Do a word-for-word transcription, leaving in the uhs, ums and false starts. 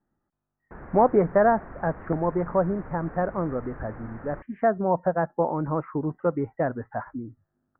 ما بهتر است از شما بخواهیم کمتر آن را بپذیرید و پیش از موافقت با آنها شروط را بهتر بفهمید.